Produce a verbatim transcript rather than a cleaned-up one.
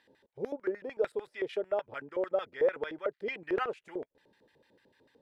હું બિલ્ડિંગ એસોસિએશનના ભંડોળના ગેરવહીવટથી નિરાશ છું.